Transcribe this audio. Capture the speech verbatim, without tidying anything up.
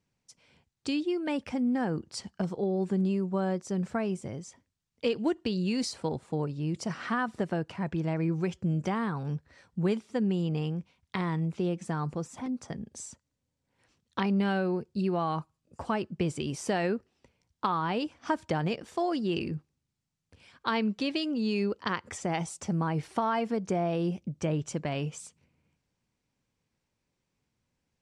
Do you make a note of all the new words and phrases? It would be useful for you to have the vocabulary written down with the meaning and the example sentence. I know you are quite busy, so I have done it for you. I'm giving you access to my five-a-day database.